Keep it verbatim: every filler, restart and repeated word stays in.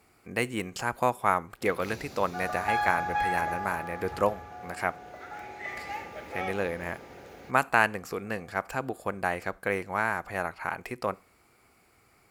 ได้ยินทราบข้อความเกี่ยวกับเรื่องที่ตนเนี่ยจะให้การเป็นพยานนั้นมาเนี่ยโดยตรงนะครับแค่นี้เลยนะฮะมาตราหนึ่งศูนย์หนึ่งครับถ้าบุคคลใดครับเกรงว่าพยานหลักฐานที่ตน